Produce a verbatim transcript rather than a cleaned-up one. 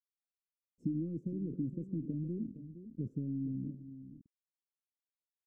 Sí, no, ¿sabes lo que me estás contando? O sea,